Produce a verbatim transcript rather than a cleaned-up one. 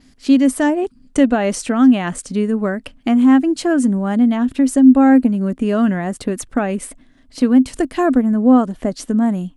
She decided to buy a strong ass to do the work, and having chosen one, and after some bargaining with the owner as to its price, she went to the cupboard in the wall to fetch the money.